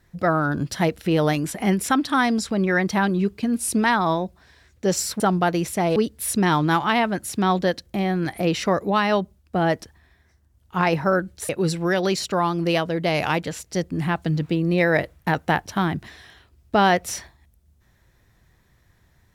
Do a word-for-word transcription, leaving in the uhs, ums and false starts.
burn type feelings. And sometimes when you're in town, you can smell this, somebody say, sweet smell. Now, I haven't smelled it in a short while, but I heard it was really strong the other day. I just didn't happen to be near it at that time. But